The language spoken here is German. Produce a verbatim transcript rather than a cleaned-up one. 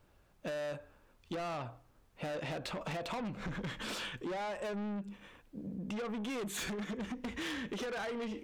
Äh, ja, Herr, Herr, to- Herr Tom. ja, ähm, ja, wie geht's? ich hätte eigentlich